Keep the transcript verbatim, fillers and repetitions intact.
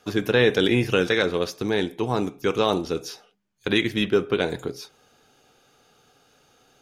Avaldasid reedel Iisraeli tegevuse vastu meelt tuhanded jordaanlased ja riigis viibivad põgenikud.